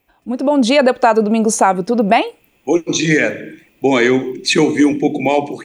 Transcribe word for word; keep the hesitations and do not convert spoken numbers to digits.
Muito bom dia, deputado Domingos Sávio, tudo bem? Bom dia. Bom, eu te ouvi um pouco mal porque